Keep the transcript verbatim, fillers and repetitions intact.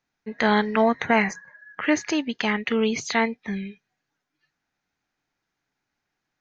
In the Northwest, Christie began to re-strengthen.